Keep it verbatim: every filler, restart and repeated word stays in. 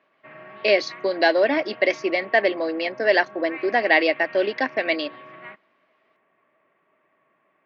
Es fundadora y presidenta del Movimiento de la Juventud Agraria Católica Femenina.